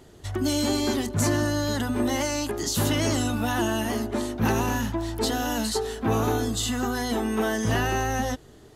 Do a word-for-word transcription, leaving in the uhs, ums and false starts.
Need a two to make this feel right. I just want you in my life.